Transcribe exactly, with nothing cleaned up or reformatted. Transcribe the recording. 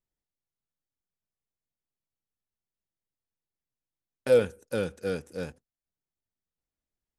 Evet, evet, evet, evet.